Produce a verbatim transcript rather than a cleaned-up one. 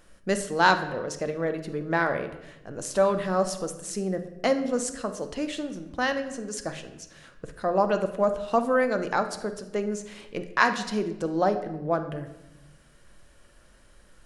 Miss Lavendar was getting ready to be married, and the stone house was the scene of endless consultations and plannings and discussions, with Carlotta the Fourth hovering on the outskirts of things in agitated delight and wonder.